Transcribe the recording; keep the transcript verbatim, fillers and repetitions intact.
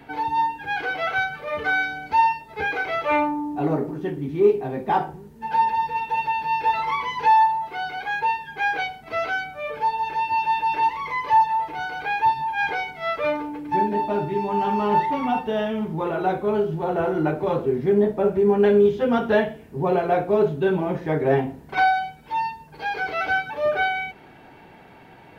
Alors, pour simplifier, avec cap, je n'ai pas vu mon amant ce matin, voilà la cause, voilà la cause. Je n'ai pas vu mon ami ce matin, voilà la cause de mon chagrin.